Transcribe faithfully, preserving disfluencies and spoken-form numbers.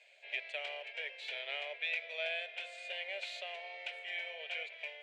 Guitar picks and I'll be glad to sing a song if you'll just